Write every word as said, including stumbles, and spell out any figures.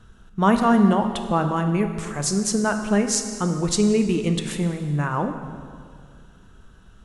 Might I not, by my mere presence in that place, unwittingly be interfering now?